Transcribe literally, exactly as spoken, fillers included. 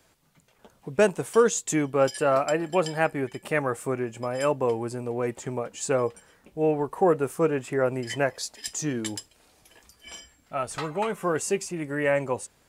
We bent the first two, but uh, I wasn't happy with the camera footage. My elbow was in the way too much, so we'll record the footage here on these next two. Uh, so we're going for a sixty degree angle.